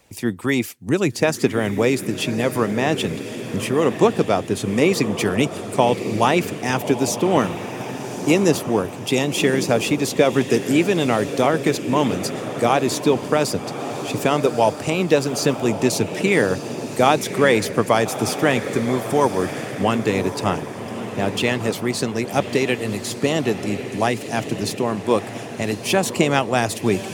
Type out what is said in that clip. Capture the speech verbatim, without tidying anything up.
through grief really tested her in ways that she never imagined. And she wrote a book about this amazing journey called Life After the Storm. In this work, Jan shares how she discovered that even in our darkest moments, God is still present. She found that while pain doesn't simply disappear, God's grace provides the strength to move forward one day at a time. Now, Jan has recently updated and expanded the Life After the Storm book, and it just came out last week.